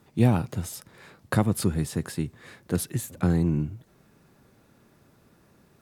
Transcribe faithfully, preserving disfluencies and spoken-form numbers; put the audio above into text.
Ja, das Cover zu „Hey Sexy“, das ist ein